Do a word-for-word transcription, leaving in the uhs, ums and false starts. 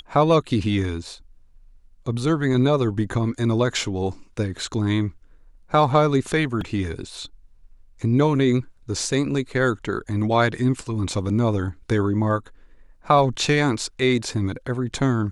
How lucky he is. Observing another become intellectual, they exclaim, how highly favored he is. In noting the saintly character and wide influence of another, they remark, how chance aids him at every turn.